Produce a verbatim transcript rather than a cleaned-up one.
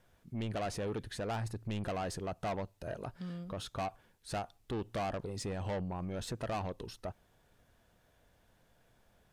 minkälaisia yrityksiä lähestyt, minkälaisilla tavoitteilla, mm. koska sä tuut tarviin siihen hommaan myös sitä rahoitusta.